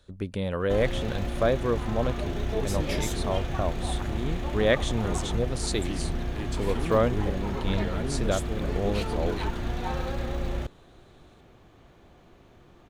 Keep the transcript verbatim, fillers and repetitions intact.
began a reaction in favor of monarchy and of the exiled house. Reaction which never ceased till the throne had again been set up in all its old